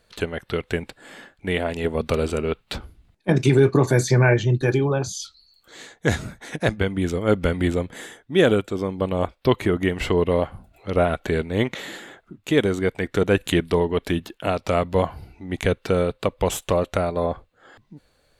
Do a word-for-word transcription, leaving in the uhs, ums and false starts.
hogyha megtörtént néhány évaddal ezelőtt. Rendkívül professzionális interjú lesz. Ebben bízom, ebben bízom. Mielőtt azonban a Tokyo Game Show-ra rátérnénk, kérdezgetnék tőled egy-két dolgot így általában, miket tapasztaltál a